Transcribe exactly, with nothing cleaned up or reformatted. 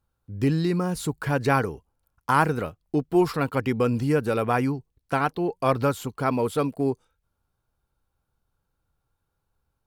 दिल्लीमा सुक्खा जाडो, आर्द्र उपोष्णकटिबन्धीय जलवायु तातो अर्ध सुक्खा मौसमको